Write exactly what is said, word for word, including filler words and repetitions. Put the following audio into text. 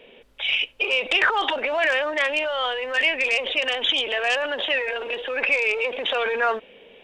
Eh, Tejo, porque bueno, es un amigo de mi marido que le decían así, la verdad no sé de dónde surge este sobrenombre.